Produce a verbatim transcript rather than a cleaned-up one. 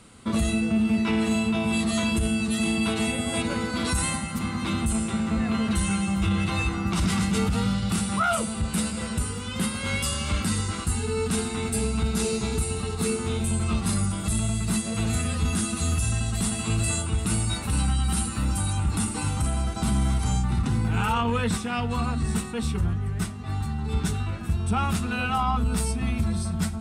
I wish I was a fisherman tumbling on the seas.